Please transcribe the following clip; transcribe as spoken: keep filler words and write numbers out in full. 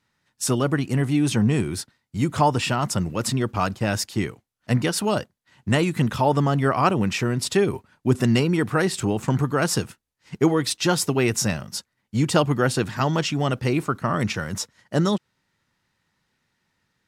Celebrity interviews or news, you call the shots on what's in your podcast queue. And guess what? Now you can call them on your auto insurance too with the Name Your Price tool from Progressive. It works just the way it sounds. You tell Progressive how much you want to pay for car insurance, and they'll